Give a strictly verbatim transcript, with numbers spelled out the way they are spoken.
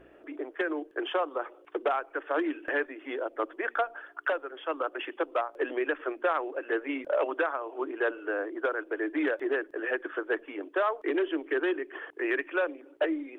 بإمكانه إن شاء الله بعد تفعيل هذه التطبيقة قادر إن شاء الله باش يتبع الملف نتاعو الذي أودعه إلى الإدارة البلدية خلال الهاتف الذكي نتاعو. ينجم كذلك يركلامي أي